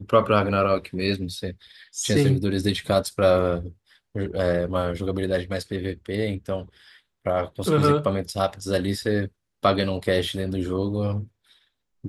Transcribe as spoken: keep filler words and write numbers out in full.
o próprio Ragnarok mesmo, você tinha Sim. servidores dedicados para uma jogabilidade mais P V P, então para conseguir os Aham. equipamentos rápidos ali, você pagando um cash dentro do jogo,